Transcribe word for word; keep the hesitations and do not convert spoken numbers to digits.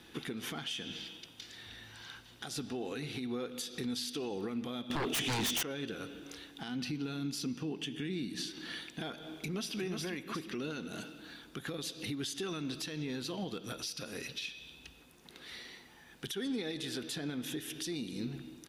fashion. As a boy, he worked in a store run by a Portuguese trader, and he learned some Portuguese. Now, he must have been a very quick learner, because he was still under ten years old at that stage. Between the ages of ten and fifteen,